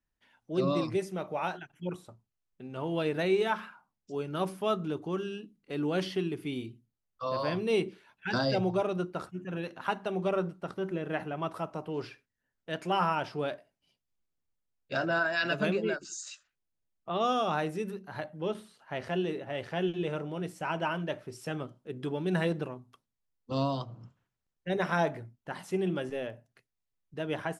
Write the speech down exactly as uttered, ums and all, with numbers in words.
وادي اه. لجسمك وعقلك فرصة ان هو يريح وينفض لكل الوش اللي فيه. انت اه. فاهمني؟ حتى ايوه. مجرد التخطيط الر... حتى مجرد التخطيط للرحلة ما تخططوش، اطلعها عشوائي. يعني يعني انت افاجئ فاهمني؟ نفسي. اه هيزيد ه- بص، هيخلي هيخلي هرمون السعادة عندك في السماء، الدوبامين هيضرب. اه. تاني حاجة تحسين المزاج، ده بيحسن